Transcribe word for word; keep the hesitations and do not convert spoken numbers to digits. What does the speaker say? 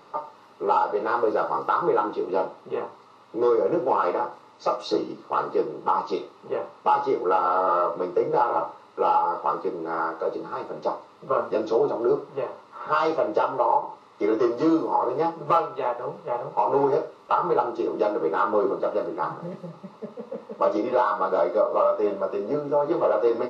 là Việt Nam bây giờ khoảng tám mươi lăm triệu dân. Yeah. Người ở nước ngoài đó xấp xỉ khoảng chừng ba triệu. Yeah. ba triệu là mình tính ra là, là khoảng chừng cỡ chừng hai phần trăm vâng. dân số trong nước. Yeah. hai phần trăm đó chỉ là tiền dư của họ thôi nhé. Vâng, dạ đúng, dạ đúng. Họ nuôi hết tám mươi lăm triệu dân ở Việt Nam, mười phần trăm dân Việt Nam. Mà chỉ đi làm mà gửi gọi là tiền mà tiền dư thôi chứ không phải là tiền mình